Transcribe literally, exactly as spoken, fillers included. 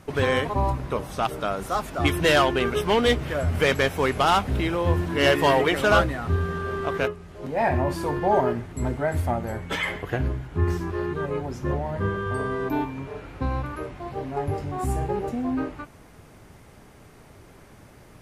טוב, סבתא, אז לפני ארבעים ושמונה, ובאיפה היא באה? כאילו, איפה ההורים שלה? אוקיי. Yeah, and also born, my grandfather. Okay. Yeah, he was born in nineteen seventeen.